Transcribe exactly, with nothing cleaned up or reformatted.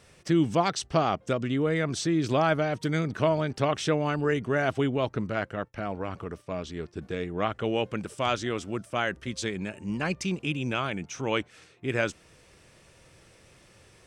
To Vox Pop, W A M C's live afternoon call-in talk show. I'm Ray Graff. We welcome back our pal Rocco DeFazio today. Rocco opened DeFazio's Wood-Fired Pizza in nineteen eighty-nine in Troy. It has